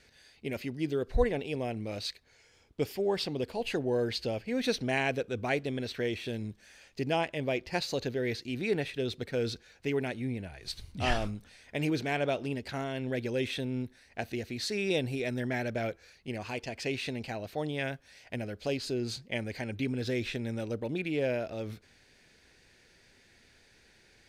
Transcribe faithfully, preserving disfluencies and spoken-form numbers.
You know, if you read the reporting on Elon Musk, before some of the culture war stuff, he was just mad that the Biden administration did not invite Tesla to various E V initiatives because they were not unionized. Yeah. Um, and he was mad about Lina Khan regulation at the F E C, and he and they're mad about, you know, high taxation in California and other places, and the kind of demonization in the liberal media of